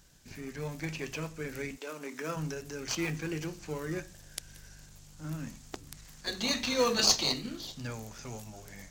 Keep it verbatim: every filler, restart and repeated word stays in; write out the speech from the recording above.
If you don't get your topper right down the ground, that they'll see and fill it up for you. Aye. And do you cure the skins? No, throw them away.